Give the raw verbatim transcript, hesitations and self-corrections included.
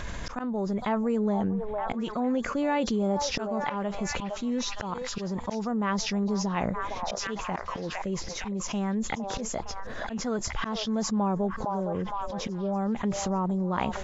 trembled in every limb, and the only clear idea that struggled out of his confused thoughts was an overmastering desire to take that cold face between his hands and kiss it until its passionless marble glowed into warm and throbbing life.